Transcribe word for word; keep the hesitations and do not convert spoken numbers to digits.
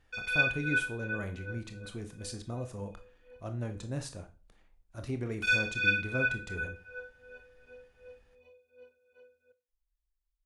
That found her useful in arranging meetings with Missus Malthorpe, unknown to Nesta, and he believed her to be devoted to him.